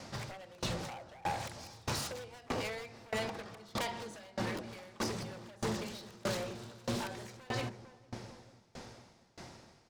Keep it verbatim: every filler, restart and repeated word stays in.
and a nature project. So we have Eric Horn from Hitchcock Design Group here to do a presentation today on this project.